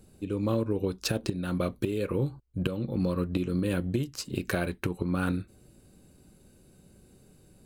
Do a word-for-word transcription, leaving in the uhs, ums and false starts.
Odilo ma oruko cati namba abiro dong omoto odilo me abic i kare tuko man.